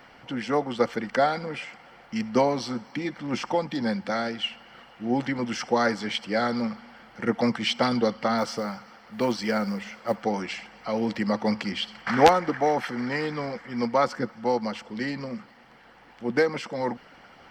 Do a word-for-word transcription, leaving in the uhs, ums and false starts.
dos Jogos Africanos e doze títulos continentais, o último dos quais este ano, reconquistando a taça doze anos após a última conquista. No handebol feminino e no basquetebol masculino, podemos com orgulho